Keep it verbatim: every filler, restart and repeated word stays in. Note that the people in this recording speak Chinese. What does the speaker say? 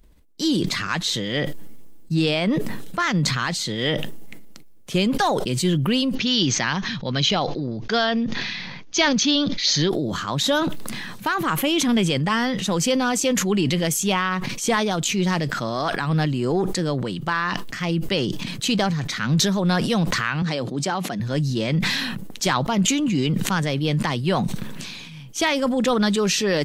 一茶匙，盐半茶匙，甜豆也就是 green peas 啊，我们需要五根，酱青十五毫升。方法非常的简单，首先呢，先处理这个虾，虾要去它的壳，然后呢留这个尾巴开背，去掉它肠之后呢，用糖还有胡椒粉和盐搅拌均匀，放在一边待用。下一个步骤呢，就是